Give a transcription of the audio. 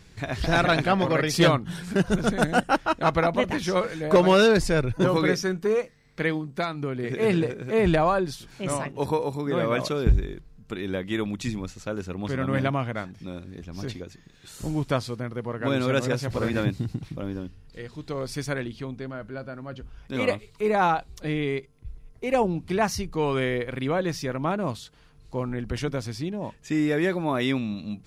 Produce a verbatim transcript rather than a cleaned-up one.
Ya arrancamos corrección. Sí. No, pero aparte yo... Le, Como le, debe ser. Lo ojo presenté que... preguntándole, ¿es, ¿es la Balso? No, ojo, ojo que no la Balso desde... La quiero muchísimo, esa sala es hermosa. Pero no también. Es la más grande. No, es la más sí. chica, sí. Un gustazo tenerte por acá. Bueno, gracias, gracias por para, mí también, para mí también. Eh, justo César eligió un tema de Plátano Macho. Era, era, eh, ¿Era un clásico de Rivales y Hermanos con el Peyote Asesino? Sí, había como ahí un,